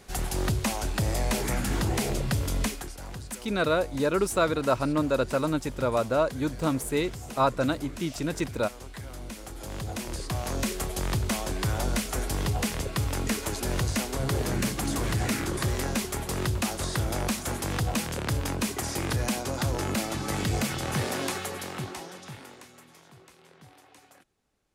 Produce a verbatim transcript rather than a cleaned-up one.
ಸ್ಕಿನ್ನರ ಎರಡು ಸಾವಿರದ ಹನ್ನೊಂದರ ಚಲನಚಿತ್ರವಾದ ಯುದ್ಧಂ ಸೇ ಆತನ ಇತ್ತೀಚಿನ ಚಿತ್ರ.